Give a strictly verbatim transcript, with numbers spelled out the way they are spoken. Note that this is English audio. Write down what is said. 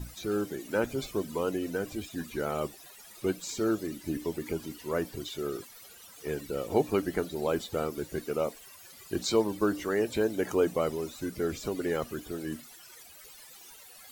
serving, not just for money, not just your job, but serving people because it's right to serve. And uh, hopefully it becomes a lifestyle and they pick it up. At Silver Birch Ranch and Nicolay Bible Institute, there are so many opportunities